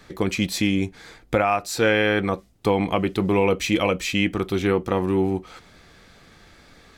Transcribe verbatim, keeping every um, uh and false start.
končící práce na tom, aby to bylo lepší a lepší, protože opravdu